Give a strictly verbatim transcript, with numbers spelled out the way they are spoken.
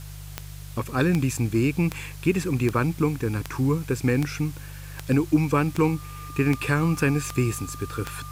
Auf allen diesen Wegen geht es um die Wandlung der Natur des Menschen, eine Umwandlung, die den Kern seines Wesens betrifft.